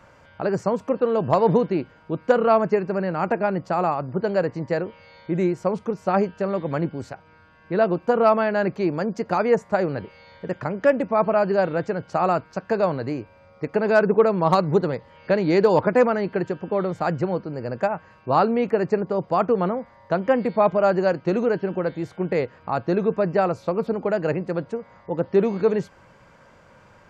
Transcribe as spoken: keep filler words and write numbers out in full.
అలాగే సంస్కృతంలో భవభూతి ఉత్తర రామచరితం అనే నాటకాన్ని చాలా అద్భుతంగా రచించారు. ఇది సంస్కృత సాహిత్యంలో ఒక మణిపూస. ఇలాగ ఉత్తర రామాయణానికి మంచి కావ్యస్థాయి ఉన్నది. అయితే కంకంటి పాపరాజు గారి రచన చాలా చక్కగా ఉన్నది. తిక్కన గారిది కూడా మహాద్భుతమే. కానీ ఏదో ఒకటే మనం ఇక్కడ చెప్పుకోవడం సాధ్యమవుతుంది కనుక వాల్మీకి రచనతో పాటు మనం కంకంటి పాపరాజు గారి తెలుగు రచన కూడా తీసుకుంటే ఆ తెలుగు పద్యాల సొగసును కూడా గ్రహించవచ్చు. ఒక తెలుగు కవిని